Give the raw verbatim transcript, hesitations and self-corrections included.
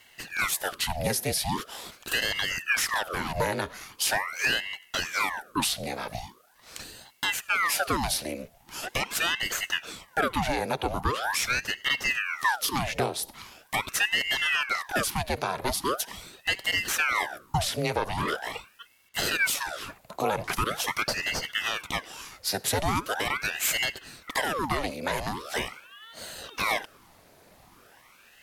Es decir, la raza humana son uznávání. Se to myslím. Protože je na tom světě víc než dost. Na světě pár vesnic, na kterých se usměvaví lidé. Kolem kterých se předlítá svět, kterému byli jméno.